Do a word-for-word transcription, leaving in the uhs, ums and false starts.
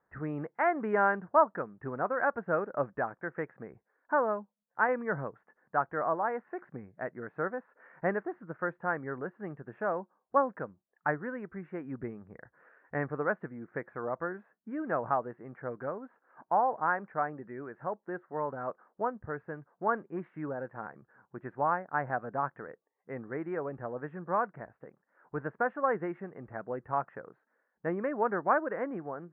Tween and beyond, welcome to another episode of Doctor Fix Me. Hello, I am your host, Doctor Elias Fix Me, at your service, and if this is the first time you're listening to the show, welcome. I really appreciate you being here. And for the rest of you fixer-uppers, you know how this intro goes. All I'm trying to do is help this world out one person, one issue at a time, which is why I have a doctorate in radio and television broadcasting, with a specialization in tabloid talk shows. Now, you may wonder, why would anyone